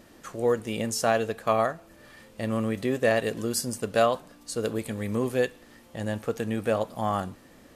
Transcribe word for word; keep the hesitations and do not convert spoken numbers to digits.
toward the inside of the car, and when we do that it loosens the belt so that we can remove it and then put the new belt on.